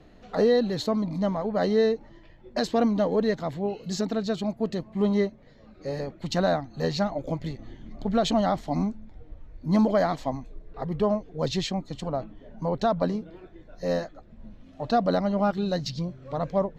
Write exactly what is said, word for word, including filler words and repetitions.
aye les sommes dinama ou aye espoir mina o de ka fo décentralisation côté clonier euh kuchala les gens ont compris population ya femme nyemoko ya femme abidon wa gestion question là mais ota bali euh ota bali nga ñoko la jigin par rapport